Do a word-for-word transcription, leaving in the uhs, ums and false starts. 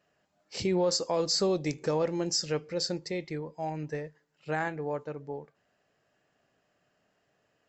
He was also the government's representative on the Rand Water Board.